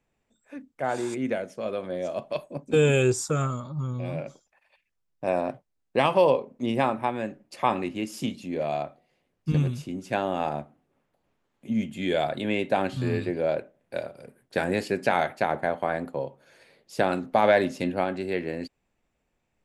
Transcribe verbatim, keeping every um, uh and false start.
咖喱一点错都没有。对，算，嗯。呃呃，然后你像他们唱那些戏剧啊，什么嗯秦腔啊、豫剧啊，因为当时这嗯个呃蒋介石炸炸开花园口，像八百里秦窗这些人。